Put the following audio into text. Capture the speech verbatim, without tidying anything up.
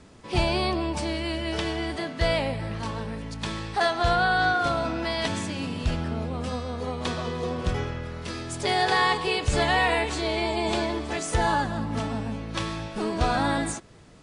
Into the bare heart of old Mexico. Still I keep searching for someone who wants